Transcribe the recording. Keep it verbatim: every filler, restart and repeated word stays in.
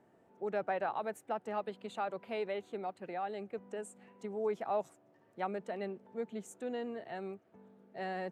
Oder bei der Arbeitsplatte habe ich geschaut, okay, welche Materialien gibt es, die wo ich auch ja, mit einem möglichst dünnen ähm, äh,